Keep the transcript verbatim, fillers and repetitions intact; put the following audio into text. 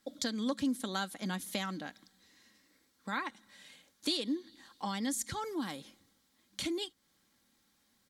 walked in looking for love and I found it. Right? Then, Ines Conway. Connect.